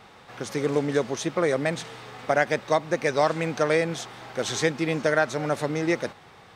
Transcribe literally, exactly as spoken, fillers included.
que estiguin el millor possible i almenys per aquest cop que dormin calents, que se sentin integrats en una família.